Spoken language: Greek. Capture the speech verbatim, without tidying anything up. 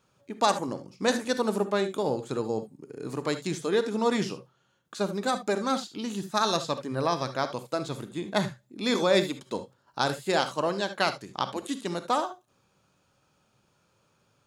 Υπάρχουν όμως. Μέχρι και τον ευρωπαϊκό, ξέρω εγώ, ευρωπαϊκή ιστορία τη γνωρίζω. Ξαφνικά περνάς λίγη θάλασσα από την Ελλάδα κάτω, φτάνεις Αφρική. Ε, λίγο Αίγυπτο. Αρχαία χρόνια κάτι. Από εκεί και μετά